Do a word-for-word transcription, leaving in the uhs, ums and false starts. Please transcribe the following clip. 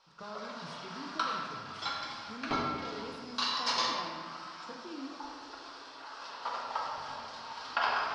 Kahveyi istediğin kadar içelim. Günlük bir kahve resmi çıkartmayalım. Çok iyi.